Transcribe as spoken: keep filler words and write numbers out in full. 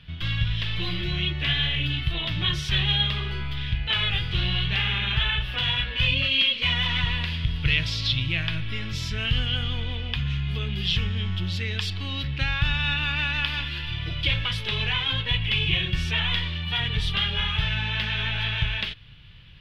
com muita informação para toda a família. Preste atenção, vamos juntos escutar o que a Pastoral da Criança vai nos falar.